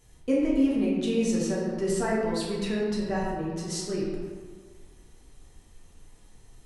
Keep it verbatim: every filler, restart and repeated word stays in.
In the evening, Jesus and the disciples returned to Bethany to sleep.